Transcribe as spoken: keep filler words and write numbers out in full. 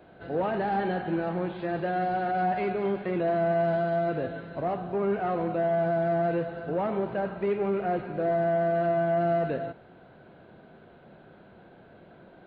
ولعنته الشدائد القلاب رب الأرباب ومسبب الأسباب.